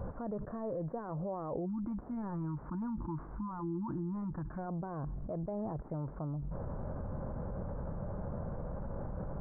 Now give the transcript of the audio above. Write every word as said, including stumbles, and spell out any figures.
fa de kai eja ho a omu de ti ayemfo ne nkofu a wo enyan kakra ba e ben atemfo no